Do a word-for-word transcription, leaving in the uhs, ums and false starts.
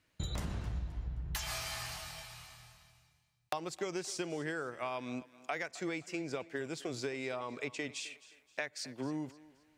Um, let's go this symbol here. Um, I got two eighteens up here. This one's a um, H H X Groove